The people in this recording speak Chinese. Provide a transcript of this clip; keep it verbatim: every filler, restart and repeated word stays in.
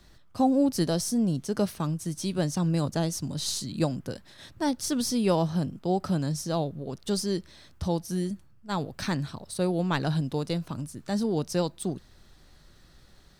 空屋指的是你这个房子基本上没有在什么使用的，那是不是有很多可能是哦，我就是投资，那我看好，所以我买了很多间房子，但是我只有住，